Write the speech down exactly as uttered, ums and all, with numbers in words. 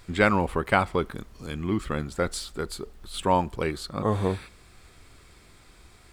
in general for Catholic and Lutherans, that's that's a strong place. Huh? Uh-huh.